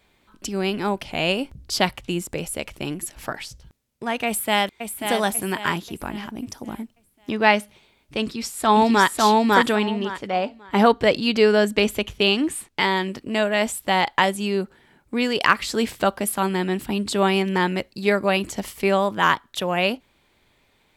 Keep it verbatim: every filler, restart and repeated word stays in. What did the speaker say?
doing okay, check these basic things first. Like I said, I said it's a lesson I said, that I keep I on said, having to learn. You guys, thank you so thank much, you so much for joining so me much, today. So I hope that you do those basic things and notice that as you really actually focus on them and find joy in them, you're going to feel that joy